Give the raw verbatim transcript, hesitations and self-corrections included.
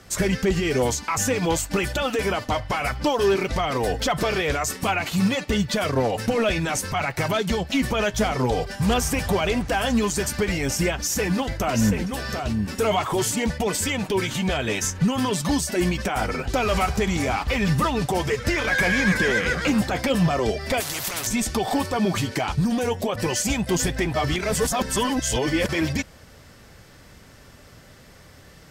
Jaripelleros, hacemos pretal de grapa para toro de reparo, chaparreras para jinete y charro, polainas para caballo y para charro. Más de cuarenta años de experiencia se notan, se notan. Trabajos cien por ciento originales, no nos gusta imitar. Talabartería El Bronco de Tierra Caliente, en Tacámbaro, calle Francisco J. Mújica, número cuatrocientos setenta, Virrazos Abson, Soria del